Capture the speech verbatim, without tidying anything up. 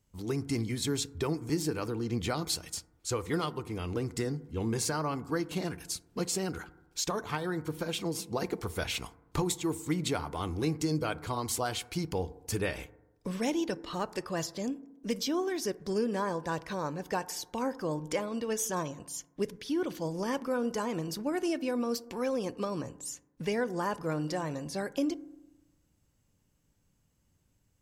LinkedIn users don't visit other leading job sites. So if you're not looking on LinkedIn, you'll miss out on great candidates like Sandra. Start hiring professionals like a professional. Post your free job on linkedin dot com slash people today. Ready to pop the question? The jewelers at Blue Nile dot com have got sparkle down to a science with beautiful lab-grown diamonds worthy of your most brilliant moments. Their lab-grown diamonds are independent.